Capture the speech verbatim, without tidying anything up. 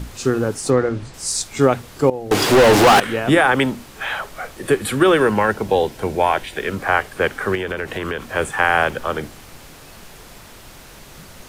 sort of that sort of struck gold worldwide. Yeah, yeah. I mean, it's really remarkable to watch the impact that Korean entertainment has had on a